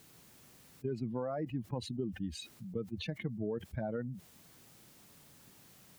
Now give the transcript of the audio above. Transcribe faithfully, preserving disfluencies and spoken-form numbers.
There's a variety of possibilities, but the checkerboard pattern